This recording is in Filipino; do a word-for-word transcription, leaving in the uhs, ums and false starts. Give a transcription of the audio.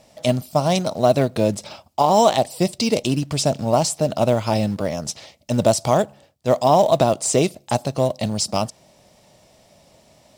and fine leather goods, all at fifty to eighty percent less than other high-end brands. And the best part? They're all about safe, ethical, and responsible.